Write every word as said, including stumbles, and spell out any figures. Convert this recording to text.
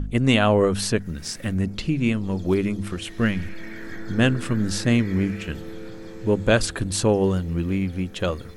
In the hour of sickness and the tedium of waiting for spring, men from the same region will best console and relieve each other.